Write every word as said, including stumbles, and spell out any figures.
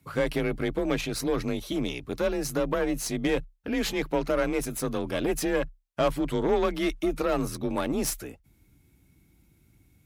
Хакеры при помощи сложной химии пытались добавить себе лишних полтора месяца долголетия, а футурологи и трансгуманисты